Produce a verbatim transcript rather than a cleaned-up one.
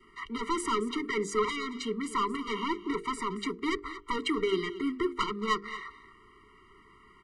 được phát sóng trên tần số a em chín mươi sáu mê ga héc, được phát sóng trực tiếp với chủ đề là tin tức và âm nhạc.